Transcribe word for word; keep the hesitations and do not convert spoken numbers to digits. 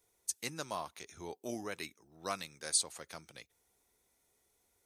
in the market who are already running their software company.